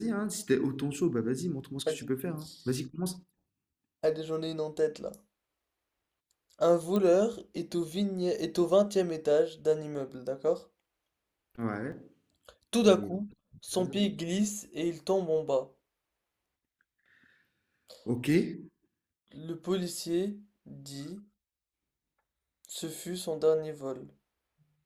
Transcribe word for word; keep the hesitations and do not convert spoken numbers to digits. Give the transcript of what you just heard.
Vas-y, hein, si t'es autant chaud, bah vas-y, montre-moi ce que tu Vas-y. peux faire, hein. Vas-y, commence. Allez, j'en ai une en tête là. Un voleur est au vigne- est au vingtième étage d'un immeuble, d'accord? Ouais. Tout d'un Il est coup, son pied glisse et il tombe en bas. Ok. Le policier dit, ce fut son dernier vol.